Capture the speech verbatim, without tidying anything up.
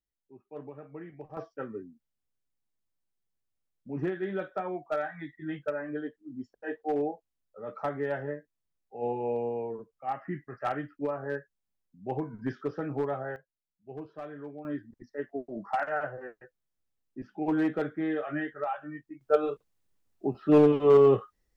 उस पर बहुत बड़ी बहस चल रही है। मुझे नहीं लगता वो कराएंगे कि नहीं कराएंगे, लेकिन विषय को रखा गया है और काफी प्रचारित हुआ है, बहुत डिस्कशन हो रहा है, बहुत सारे लोगों ने इस विषय को उठाया है। इसको लेकर के अनेक राजनीतिक दल उस